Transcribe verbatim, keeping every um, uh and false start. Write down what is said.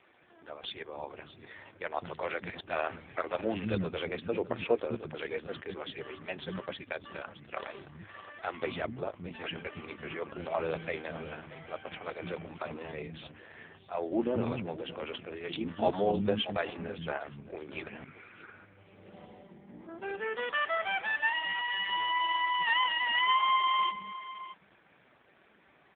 de la seva obra. Hi ha una altra cosa que està per damunt de totes aquestes o per sota de totes aquestes, que és la seva immensa capacitat de treball envejable. Jo sempre tinc l'impressió que l'hora de feina de la persona que ens acompanya és alguna de les moltes coses que llegim o moltes pàgines d'un llibre.